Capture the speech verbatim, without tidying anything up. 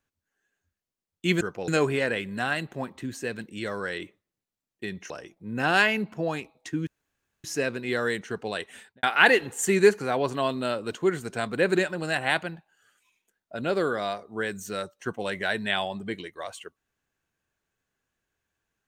Even though he had a nine point two seven E R A in triple A. nine point two seven E R A in triple A. Now, I didn't see this because I wasn't on uh, the Twitters at the time, but evidently when that happened, another uh, Reds uh, triple A guy now on the big league roster